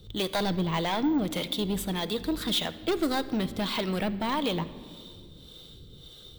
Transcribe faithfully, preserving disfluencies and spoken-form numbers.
لطلب العلام وتركيب صناديق الخشب اضغط مفتاح المربع للعلم.